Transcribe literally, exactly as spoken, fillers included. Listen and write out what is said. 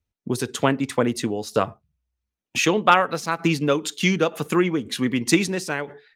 was a twenty twenty-two All-Star. Sean Barrett has had these notes queued up for three weeks. We've been teasing this out.